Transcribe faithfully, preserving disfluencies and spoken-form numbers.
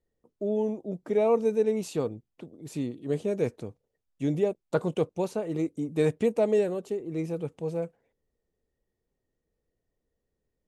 un, un creador de televisión. Tú- sí, imagínate esto. Y un día estás con tu esposa y, le- y te despiertas a medianoche y le dices a tu esposa,